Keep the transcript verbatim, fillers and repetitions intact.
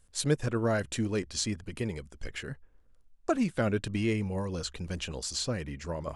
Smith had arrived too late to see the beginning of the picture, but he found it to be a more or less conventional society drama.